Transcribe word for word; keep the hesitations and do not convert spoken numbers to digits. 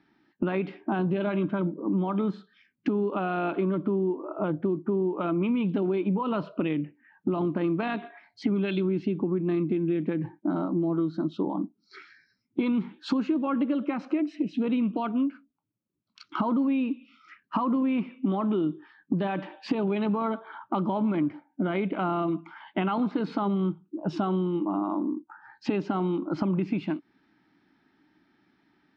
right? And there are in fact models to uh, you know to uh, to to uh, mimic the way Ebola spread long time back. Similarly, we see COVID nineteen related uh, models and so on. In socio-political cascades, it's very important. How do we how do we model that, say, whenever a government, right, um, announces some some um, say some some decision,